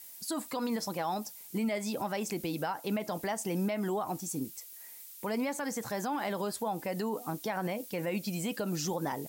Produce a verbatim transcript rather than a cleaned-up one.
Sauf qu'en mille neuf cent quarante, les nazis envahissent les Pays-Bas et mettent en place les mêmes lois antisémites. Pour l'anniversaire de ses treize ans, elle reçoit en cadeau un carnet qu'elle va utiliser comme journal.